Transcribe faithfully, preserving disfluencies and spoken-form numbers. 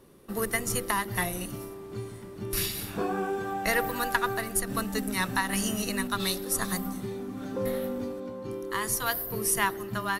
Butan si tatay. Pero pumunta ka pa rin sa puntod niya para hingiin ang kamay ko sa kanya. Aso at pusa kung tawagin.